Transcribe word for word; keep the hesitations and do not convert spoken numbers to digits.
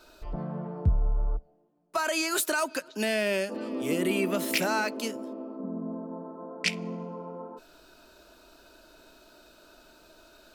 Bara ég og strákarnir, ég ríf af þakið.